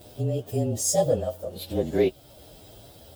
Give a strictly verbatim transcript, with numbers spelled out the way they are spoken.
You make him seven of them. You agree.